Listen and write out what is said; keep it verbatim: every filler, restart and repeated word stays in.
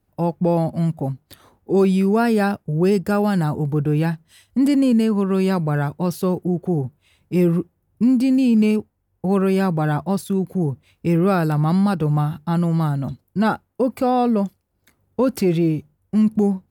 ọkpọ nkụ o yiwa ya wee gawa n'obodo ya. Ndị niile hụrụ ya gbara ọsọ ukwuu eru ndị niile hụrụ ya gbara ọsọ ukwuu eru ala ma mmadụ ma anụmanụ. Na oke olu o tiri mkpu